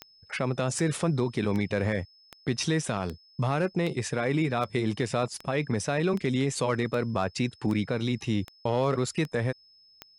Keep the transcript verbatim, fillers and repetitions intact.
क्षमता सिर्फ दो किलोमीटर है। पिछले साल भारत ने इस्राएली राफेल के साथ स्पाइक मिसाइलों के लिए सौदे पर बातचीत पूरी कर ली थी और उसके तहत